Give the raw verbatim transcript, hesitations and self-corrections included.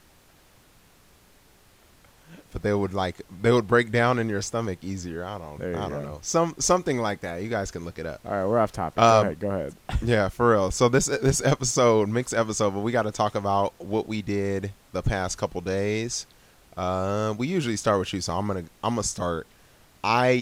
But they would like they would break down in your stomach easier. I don't I don't go. know. Some something like that. You guys can look it up. All right, we're off topic. Um, go ahead. Go ahead. Yeah, for real. So this this episode, mixed episode, but we got to talk about what we did the past couple days. Uh, we usually start with you, so I'm gonna I'm gonna start. I